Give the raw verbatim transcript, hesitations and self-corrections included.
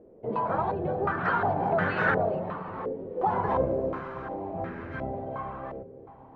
I know what's going to be early.